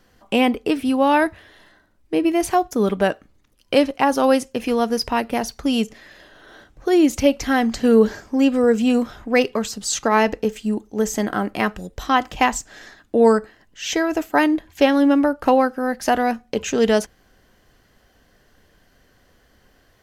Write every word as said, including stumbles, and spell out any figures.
And if you are, maybe this helped a little bit. If, as always, if you love this podcast, please, please take time to leave a review, rate, or subscribe if you listen on Apple Podcasts, or share with a friend, family member, coworker, et cetera. It truly does